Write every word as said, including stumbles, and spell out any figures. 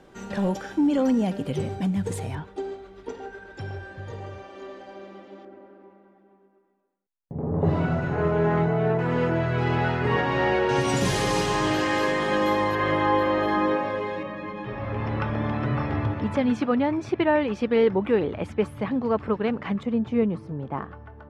더욱 흥미로운 이야기들을 만나보세요. 이천이십오 년 십일월 이십일 목요일 에스비에스 한국어 프로그램 간추린 주요 뉴스입니다.